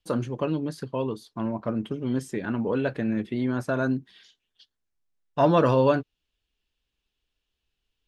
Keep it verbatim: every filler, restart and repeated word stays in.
انا مش بقارنه بميسي خالص، انا ما قارنتوش بميسي، انا بقول لك ان في مثلا عمر، هو انت